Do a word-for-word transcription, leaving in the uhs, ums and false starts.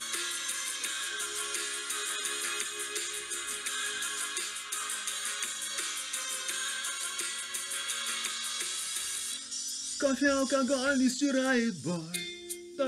Кофе, алкоголь не стирает боль.